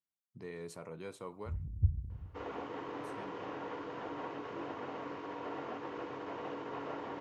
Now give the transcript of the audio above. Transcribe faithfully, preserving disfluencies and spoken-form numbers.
de desarrollo de software. Sí.